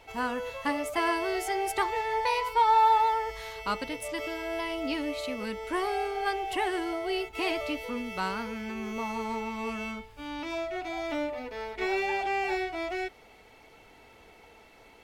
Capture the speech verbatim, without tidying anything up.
Her as thousands done before. Ah, but it's little I knew she would prove untrue, wee Katie from Ballinamore.